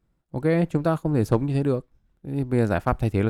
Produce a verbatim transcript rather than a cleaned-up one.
Ok, chúng ta không thể sống như thế được. Thì bây giờ giải pháp thay thế là